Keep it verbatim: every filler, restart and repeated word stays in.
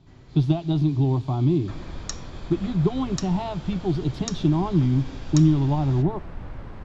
because that doesn't glorify me. But you're going to have people's attention on you when you're a lot of the work.